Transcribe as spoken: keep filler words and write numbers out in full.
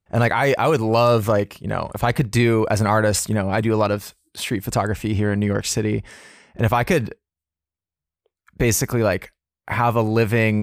And like, I, I would love, like, you know, if I could do as an artist, you know, I do a lot of street photography here in New York City. And if I could basically like have a living